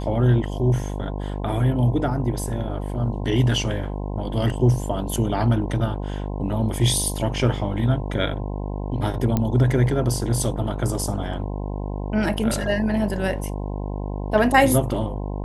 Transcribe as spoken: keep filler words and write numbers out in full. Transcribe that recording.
حوار الخوف اه هي موجودة عندي، بس هي فاهم بعيدة شوية. موضوع الخوف عن سوق العمل وكده، وان هو مفيش ستراكشر حوالينك، آه، هتبقى موجودة كده كده، بس لسه قدامها كذا سنة يعني. أمم، اكيد مش قلقان منها دلوقتي. طب انت عايز بالظبط اه.